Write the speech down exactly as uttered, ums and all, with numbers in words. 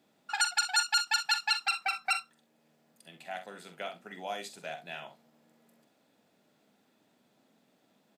And cacklers have gotten pretty wise to that now.